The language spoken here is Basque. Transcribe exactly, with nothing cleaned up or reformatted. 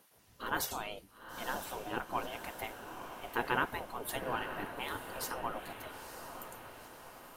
Arazoei erantzun beharko liekete eta Garapen Kontseiluaren bermea izango lukete.